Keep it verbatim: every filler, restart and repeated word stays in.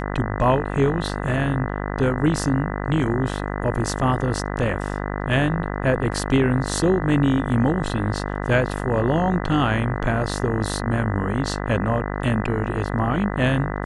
to Bald Hills and the recent news of his father's death, and had experienced so many emotions that for a long time past those memories had not entered his mind, and